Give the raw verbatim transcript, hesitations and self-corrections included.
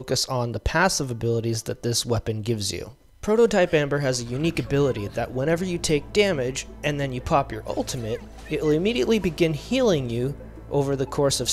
focus on the passive abilities that this weapon gives you. Prototype Amber has a unique ability that whenever you take damage and then you pop your ultimate, it will immediately begin healing you over the course of